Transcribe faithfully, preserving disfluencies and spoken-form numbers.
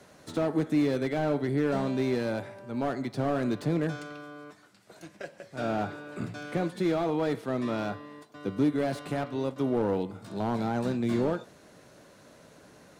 Start with the uh, the guy over here on the uh, the Martin guitar and the tuner. Uh, comes to you all the way from uh, the bluegrass capital of the world, Long Island, New York.